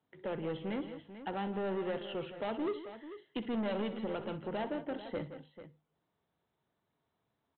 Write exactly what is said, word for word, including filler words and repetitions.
victòries més, a banda de diversos podis, i finalitza la temporada tercer.